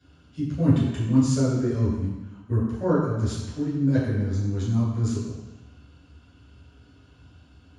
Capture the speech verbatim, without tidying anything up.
He pointed to one side of the opening where part of the supporting mechanism was now visible.